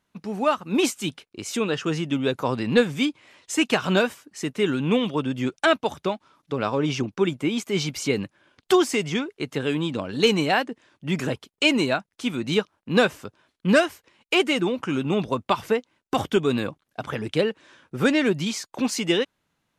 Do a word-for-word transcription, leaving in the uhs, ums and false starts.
pouvoir mystique. Et si on a choisi de lui accorder neuf vies, c'est car neuf, c'était le nombre de dieux importants dans la religion polythéiste égyptienne. Tous ces dieux étaient réunis dans l'Énéade, du grec Énéa, qui veut dire neuf. Neuf était donc le nombre parfait porte-bonheur, après lequel venait le dix, considéré